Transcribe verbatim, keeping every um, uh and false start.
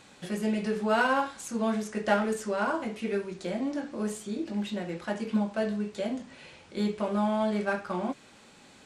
Je faisais mes devoirs, souvent jusque tard le soir, et puis le week-end aussi, donc je n'avais pratiquement pas de week-end. Et pendant les vacances,